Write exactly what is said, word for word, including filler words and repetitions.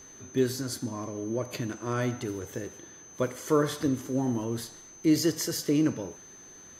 business model? What can I do with it? But first and foremost, is it sustainable?